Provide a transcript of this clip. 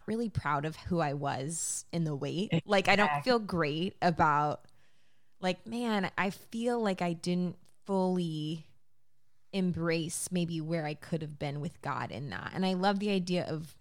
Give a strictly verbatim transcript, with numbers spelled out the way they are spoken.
really proud of who I was in the weight. Exactly. Like, I don't feel great about, like, man, I feel like I didn't fully embrace maybe where I could have been with God in that. And I love the idea of